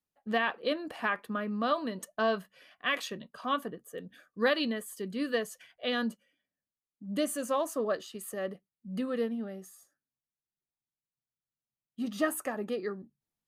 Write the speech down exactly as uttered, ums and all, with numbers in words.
that impact my moment of action and confidence and readiness to do this. And this is also what she said, do it anyways. You just got to get your